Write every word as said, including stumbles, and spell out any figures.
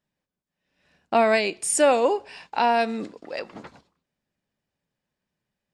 All right, so um,